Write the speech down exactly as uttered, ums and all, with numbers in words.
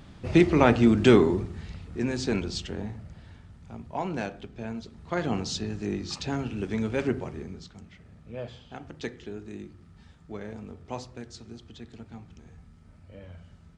People like you do in this industry, um, on that depends, quite honestly, the standard of living of everybody in this country. Yes. And particularly the way and the prospects of this particular company. Yes.